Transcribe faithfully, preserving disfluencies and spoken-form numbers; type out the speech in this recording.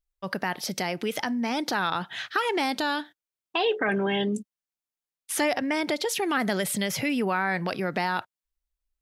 Talk about it today with Amanda. Hi, Amanda. Hey, Bronwyn. So, Amanda, just remind the listeners who you are and what you're about.